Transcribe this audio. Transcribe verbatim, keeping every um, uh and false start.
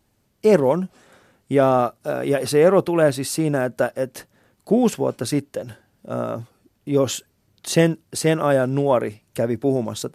eron. Ja, ja se ero tulee siis siinä, että, että kuusi vuotta sitten, jos sen, sen ajan nuori kävi puhumassa